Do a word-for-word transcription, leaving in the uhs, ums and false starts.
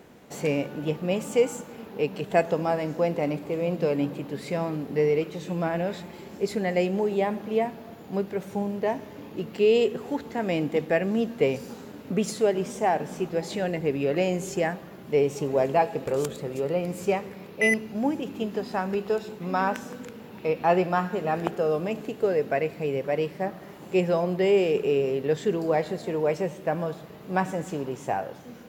Hace diez meses, eh, que está tomada en cuenta en este evento de la Institución de Derechos Humanos, es una ley muy amplia, muy profunda y que justamente permite visualizar situaciones de violencia, de desigualdad que produce violencia, en muy distintos ámbitos, más eh, además del ámbito doméstico, de pareja y de pareja, que es donde eh, los uruguayos y uruguayas estamos más sensibilizados.